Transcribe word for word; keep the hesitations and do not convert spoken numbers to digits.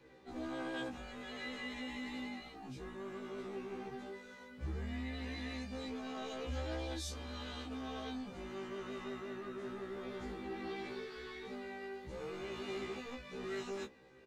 Breathing a lesson on her. With a